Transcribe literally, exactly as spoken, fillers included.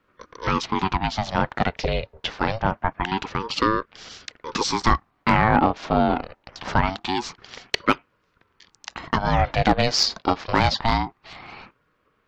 I spelled the message out correctly to find out properly to find. So this is the error of uh, foreign keys. But our database of MySQL